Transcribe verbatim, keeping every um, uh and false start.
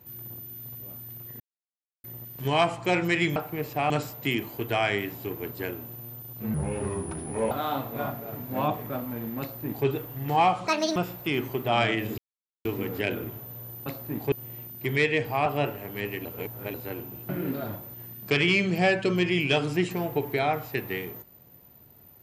माफ कर मेरी बात में मस्ती खुदाए ज़ुवजल, माफ कर मेरी मस्ती खुद माफ कर मेरी मस्ती खुदाए ज़ुवजल, कि मेरे हाज़र है मेरे गज़ल, करीम है तो मेरी लग़ज़िशों को प्यार से दे,